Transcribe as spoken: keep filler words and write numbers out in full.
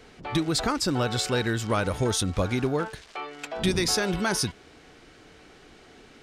Do Wisconsin legislators ride a horse and buggy to work? Do they send messages?